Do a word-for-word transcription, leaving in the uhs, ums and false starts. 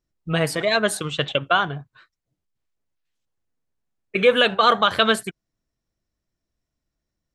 ما هي سريعة بس مش هتشبعنا. تجيب لك بأربع خمس.